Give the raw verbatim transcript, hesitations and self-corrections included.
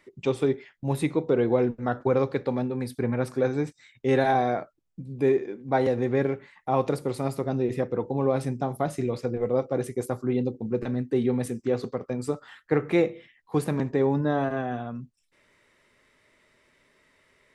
yo soy músico, pero igual me acuerdo que tomando mis primeras clases era de, vaya, de ver a otras personas tocando y decía, pero ¿cómo lo hacen tan fácil? O sea, de verdad parece que está fluyendo completamente y yo me sentía súper tenso. Creo que justamente una